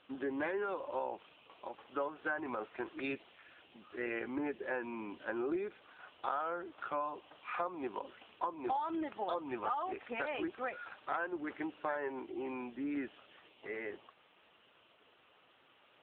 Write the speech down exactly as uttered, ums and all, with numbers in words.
the neither of of those animals can eat uh, meat and and leaf are called omnivores. Omnivores. Omnivores. Omnivores. Okay, exactly. Great. And we can find in these uh,